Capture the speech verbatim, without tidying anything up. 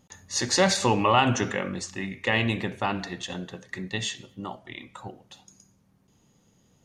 Successful malandragem is the gaining advantage under the condition of not being caught.